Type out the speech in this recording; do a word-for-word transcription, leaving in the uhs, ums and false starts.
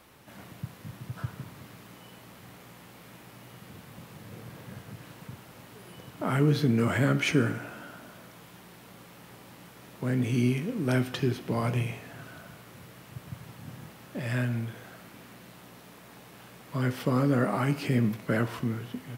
I was in New Hampshire when he left his body, and my father, I came back from